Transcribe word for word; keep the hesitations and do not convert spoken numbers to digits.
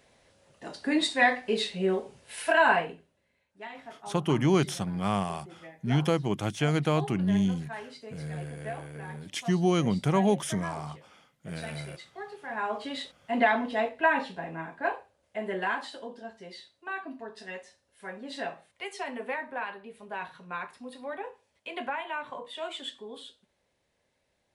Dat kunstwerk is heel fraai. 佐藤良悦さんがニュータイプを立ち上げた後に、えー、地球防衛軍テラフォークスが、えー、En daar moet jij het plaatje bij maken. En de laatste opdracht is: maak een portret van jezelf. Dit zijn de werkbladen die vandaag gemaakt moeten worden. In de bijlage op Social Schools